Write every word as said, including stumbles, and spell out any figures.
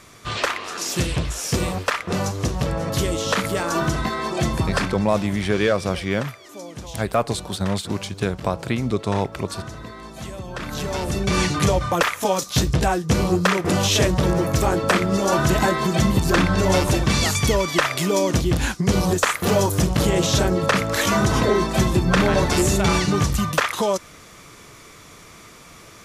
Nech si to mladý vyžerie a zažije. Aj táto skúsenosť určite patrí do toho procesu. Global force dal millenovecentonovantanove al duemilanove. Storie, glorie, mille strofe, dieci anni di crew, oltre le mode, molti di cose.